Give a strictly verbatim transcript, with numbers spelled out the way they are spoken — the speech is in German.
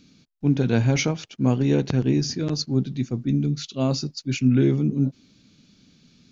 Unter der Herrschaft Maria Theresias wurde die Verbindungsstraße zwischen Löwen und